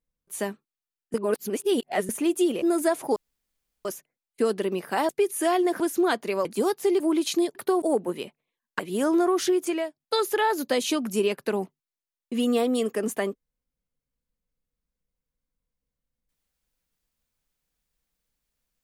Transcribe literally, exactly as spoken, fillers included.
Горстностей заследили, но завхоз Федор Михайлович специально высматривал, идется ли в уличный кто в обуви. А видел нарушителя, то сразу тащил к директору. Вениамин Константинович